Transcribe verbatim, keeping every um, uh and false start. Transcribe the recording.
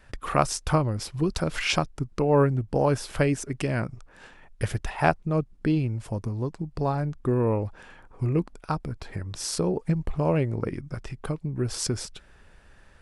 Cras Thomas would have shut the door in the boy's face again, if it had not been for the little blind girl who looked up at him so imploringly that he couldn't resist.